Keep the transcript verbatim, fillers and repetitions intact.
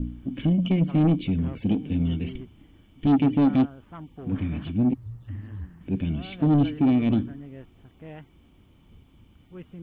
関係性に注目するというものです。関係性が部下が自分で部下の思考に質が上がり